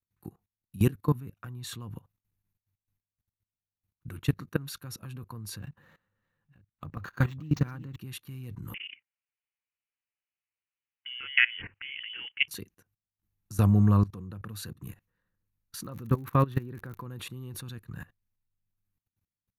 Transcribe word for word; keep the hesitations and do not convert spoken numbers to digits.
Jirkovi ani slovo. Dočetl ten vzkaz až do konce a pak každý řádek ještě jedno. Cit, zamumlal Tonda prosebně. Snad doufal, že Jirka konečně něco řekne.